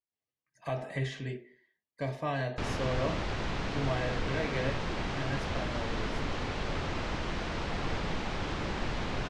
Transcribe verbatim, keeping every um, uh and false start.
Add Ashley Cafagna Tesoro to my reggae and Espanol list.